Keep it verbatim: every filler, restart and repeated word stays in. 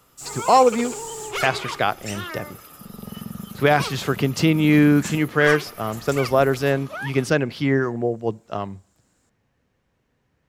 to all of you, Pastor Scott and Debbie. So we ask just for continue, continue prayers. Um, send those letters in. You can send them here, and we'll, we'll um,